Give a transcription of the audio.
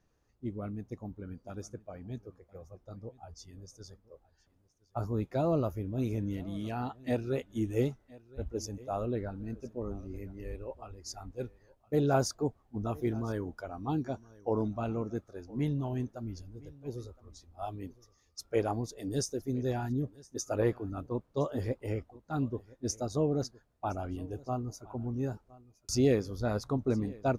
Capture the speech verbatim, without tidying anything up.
igualmente complementar este pavimento que quedó faltando allí en este sector. Adjudicado a la firma de ingeniería R y D, representado legalmente por el ingeniero Alexander Velasco, una firma de Bucaramanga, por un valor de tres mil noventa millones de pesos aproximadamente. Esperamos en este fin de año estar ejecutando, ejecutando estas obras para bien de toda nuestra comunidad. Así es, o sea, es complementar